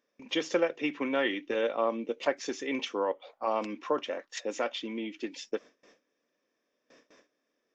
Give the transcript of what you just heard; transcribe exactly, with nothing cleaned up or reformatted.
Just to let people know, the um, the Plexus Interop um, project has actually moved into the